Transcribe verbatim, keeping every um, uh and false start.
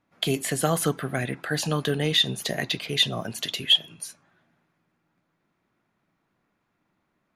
Gates has also provided personal donations to educational institutions.